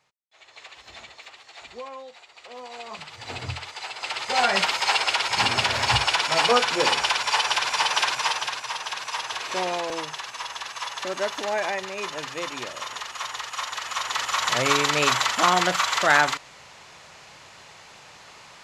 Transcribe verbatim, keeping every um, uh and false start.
Well, uh... sorry. My birthday. So... So that's why I made a video. I made Thomas Travel.